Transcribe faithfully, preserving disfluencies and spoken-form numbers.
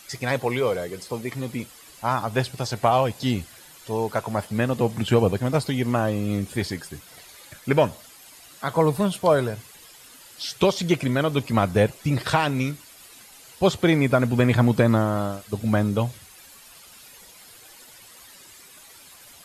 ξεκινάει πολύ ωραία, γιατί στο δείχνει ότι α, δες που θα σε πάω εκεί, το κακομαθημένο, το πλουσιόπεδο, και μετά στο γυρνάει τριακόσια εξήντα. Λοιπόν, ακολουθούν spoiler. Στο συγκεκριμένο ντοκιμαντέρ την χάνει. Πώς πριν ήταν που δεν είχαμε ούτε ένα ντοκουμέντο?